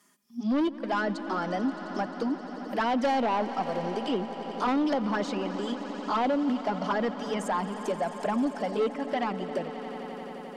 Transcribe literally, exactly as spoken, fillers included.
Milk Raj Anand ಮತ್ತು ರಾಜಾ ರಾವ್ ಅವರೊಂದಿಗೆ ಆಂಗ್ಲ ಭಾಷೆಯಲ್ಲಿ ಆರಂಭಿಕ ಭಾರತೀಯ ಸಾಹಿತ್ಯದ ಪ್ರಮುಖ ಲೇಖಕರಾಗಿದ್ದರು.